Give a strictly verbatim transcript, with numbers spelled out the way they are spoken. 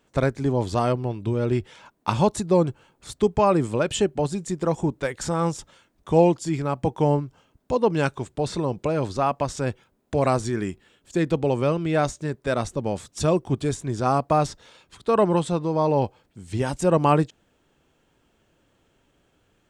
stretli vo vzájomnom dueli a hoci doň vstupovali v lepšej pozícii trochu Texans, Colts ich napokon, podobne ako v poslednom playoff zápase, porazili. Vtedy to bolo veľmi jasne, teraz to bol v celku tesný zápas, v ktorom rozhodovalo viacero maličkých.